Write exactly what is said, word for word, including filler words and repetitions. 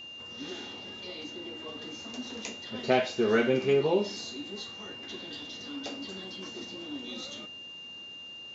Attach the ribbon cables.